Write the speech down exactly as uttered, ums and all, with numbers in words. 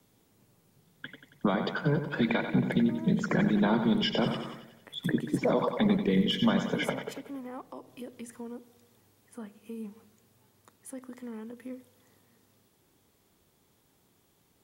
Weitere Regatten finden in Skandinavien statt, so gibt es auch eine dänische Meisterschaft.